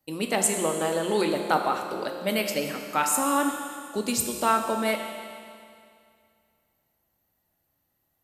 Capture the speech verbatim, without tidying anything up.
niin mitä silloin näille luille tapahtuu? Et meneekö ne ihan kasaan? Kutistutaanko me?